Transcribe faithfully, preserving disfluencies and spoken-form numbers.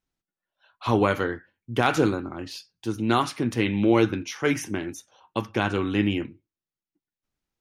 However, gadolinite does not contain more than trace amounts of gadolinium.